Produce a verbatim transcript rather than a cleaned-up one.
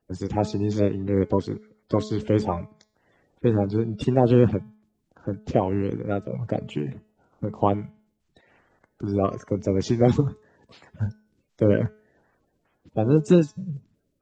可是他新生的音乐都是都是非常非常，就是你听到就是很很跳跃的那种感觉，很欢，不知道怎么形容。对，反正这